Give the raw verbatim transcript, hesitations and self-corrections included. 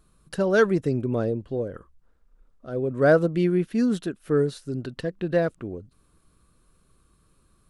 tell everything to my employer. I would rather be refused at first than detected afterward.